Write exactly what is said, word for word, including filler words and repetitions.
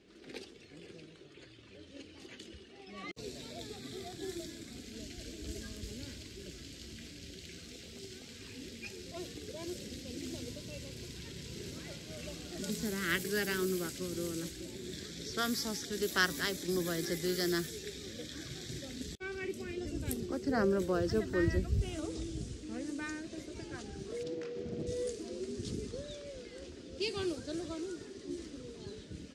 बिचरा हाट गएर आउनु भएकोहरू होला। श्रम संस्कृति पार्क आइपुग्नु भएछ दुईजना। कति राम्रो भएछ फुल चाहिँ। के गर्नुहुन्छ लु गर्नु।